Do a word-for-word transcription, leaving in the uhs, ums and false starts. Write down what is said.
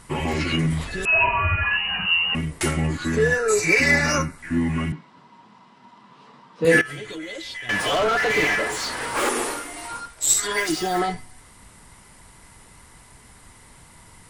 Human. Make a wish and blow out the candles. Sorry, human.